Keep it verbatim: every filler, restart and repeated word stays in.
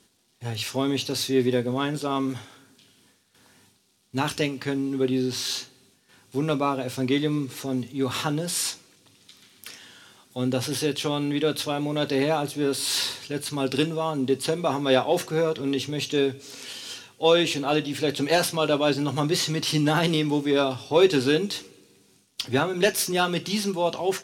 Ja, ich freue mich, dass wir wieder gemeinsam nachdenken können über dieses wunderbare Evangelium von Johannes. Und das ist jetzt schon wieder zwei Monate her, als wir das letzte Mal drin waren. Im Dezember haben wir ja aufgehört und ich möchte euch und alle, die vielleicht zum ersten Mal dabei sind, noch mal ein bisschen mit hineinnehmen, wo wir heute sind. Wir haben im letzten Jahr mit diesem Wort aufgehört.